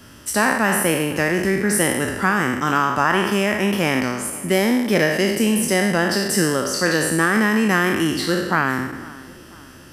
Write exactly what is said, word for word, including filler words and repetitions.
Start by saving thirty-three percent with Prime on all body care and candles. Then get a fifteen stem bunch of tulips for just nine ninety-nine each with Prime.